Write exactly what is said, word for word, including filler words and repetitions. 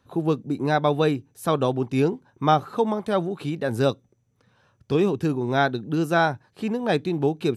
khu vực bị Nga bao vây sau đó bốn tiếng mà không mang theo vũ khí đạn dược. Tối hậu thư của Nga được đưa ra khi nước này tuyên bố kiểm